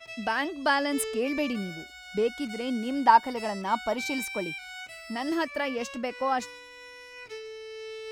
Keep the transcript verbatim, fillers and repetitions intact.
Bank balance ಕೇಳ್ಬೇಡಿ ನೀವು. ಬೇಕಿದ್ರೆ ನಿಮ್ ದಾಖಲೆಗಳನ್ನ ಪರಿಶೀಲಿಸ್ಕೊಳಿ. ನನ್ ಹತ್ರ ಎಷ್ಟ್ ಬೇಕೋ ಅಷ್ಟ್